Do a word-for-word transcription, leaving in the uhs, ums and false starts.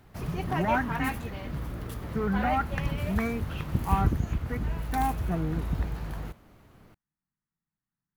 wanted to not make a spectacle